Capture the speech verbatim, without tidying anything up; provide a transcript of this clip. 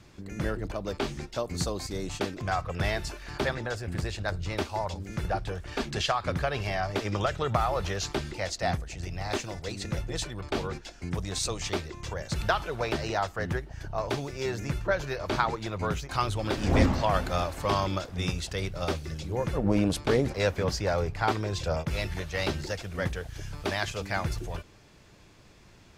American Public Health Association, Malcolm Nance, family medicine physician, Doctor Jen Caudle, Doctor Tashaka Cunningham, a molecular biologist, Kat Stafford. She's a national race and ethnicity reporter for the Associated Press. Doctor Wayne A I. Frederick, uh, who is the president of Howard University, Congresswoman Yvette Clarke uh, from the state of New York, William Springs, A F L C I O economist, uh, Andrea James, executive director of the National Council for